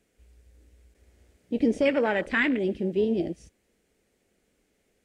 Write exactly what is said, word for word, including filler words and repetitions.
You can save a lot of time and inconvenience.